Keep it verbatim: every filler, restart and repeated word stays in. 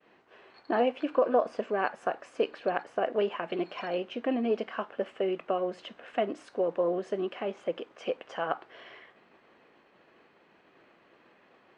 Now if you've got lots of rats, like six rats like we have in a cage, you're going to need a couple of food bowls to prevent squabbles and in case they get tipped up.